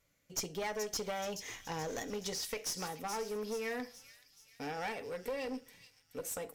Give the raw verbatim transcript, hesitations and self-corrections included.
together today. Uh, let me just fix my volume here. All right, we're good. Looks like